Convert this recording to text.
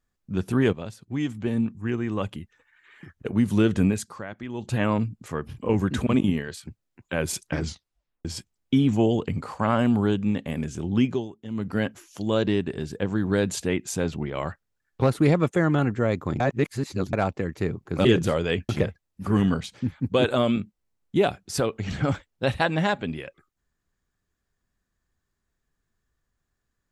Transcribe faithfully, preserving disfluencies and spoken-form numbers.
the three of us, we've been really lucky that we've lived in this crappy little town for over twenty years as, as, as evil and crime ridden and as illegal immigrant flooded as every red state says we are. Plus, we have a fair amount of drag queens. I think this is out there too. Because kids, are they? Okay. Yeah. Groomers. But um, yeah. So you know that hadn't happened yet.